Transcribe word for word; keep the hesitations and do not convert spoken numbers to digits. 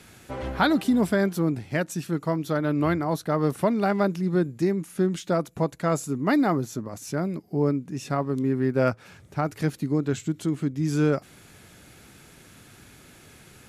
Hallo Kinofans und herzlich willkommen zu einer neuen Ausgabe von Leinwandliebe, dem Filmstarts-Podcast. Mein Name ist Sebastian und ich habe mir wieder tatkräftige Unterstützung für diese